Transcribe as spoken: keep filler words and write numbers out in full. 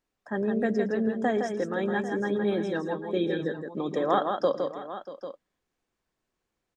他人が自分に対してマイナスなイメージを持っているのではと